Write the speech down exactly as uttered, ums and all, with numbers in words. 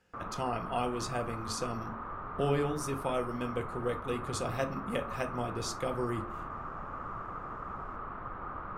At the time, I was having some oils, if I remember correctly, because I hadn't yet had my discovery